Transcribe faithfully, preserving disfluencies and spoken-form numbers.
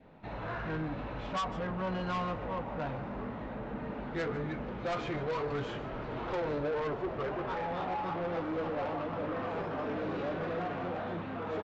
and started running on the floodplain. Yeah, but you, dashing water was cold water on the floodplain.